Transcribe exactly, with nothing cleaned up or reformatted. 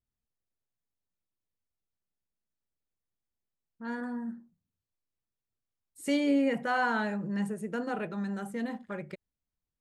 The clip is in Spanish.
Ah, sí, estaba necesitando recomendaciones porque